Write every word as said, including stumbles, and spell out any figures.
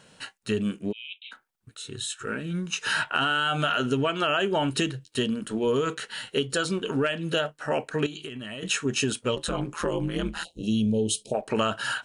didn't work, which is strange. Um, the one that I wanted didn't work. It doesn't render properly in Edge, which is built on Chromium, the most popular